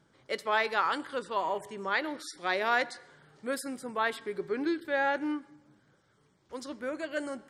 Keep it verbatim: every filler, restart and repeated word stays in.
Etwaige Angriffe auf die Meinungsfreiheit müssen z. B. gebündelt werden. Unsere Bürgerinnen und